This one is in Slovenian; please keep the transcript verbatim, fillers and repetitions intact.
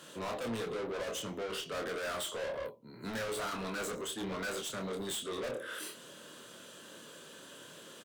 No, tam je dolgoročno boljše, da ga dejansko ne vzamemo, ne zaposlimo, ne začnemo z njim sodelovati.